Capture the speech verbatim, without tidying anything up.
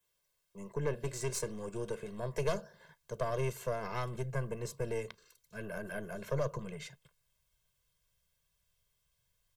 من كل البيكسلز الموجودة في المنطقة. ده تعريف عام جدا بالنسبة للفولو اكوميليشن.